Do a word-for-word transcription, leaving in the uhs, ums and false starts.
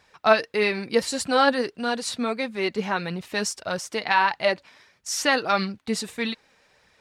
Og øh, jeg synes, noget af, det, noget af det smukke ved det her manifest også, det er, at selvom det selvfølgelig